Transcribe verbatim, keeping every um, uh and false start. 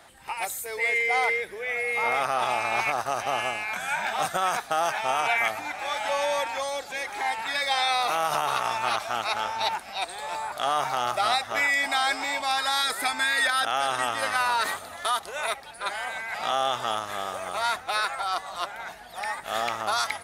हंसते हुए को जोर जोर से खींचिएगा। दादी नानी वाला समय याद कर लीजिएगा।